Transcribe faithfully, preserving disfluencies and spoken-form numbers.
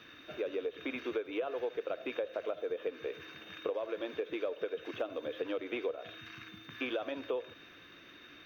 Y el espíritu de diálogo que practica esta clase de gente. Probablemente siga usted escuchándome, señor Idígoras. Y lamento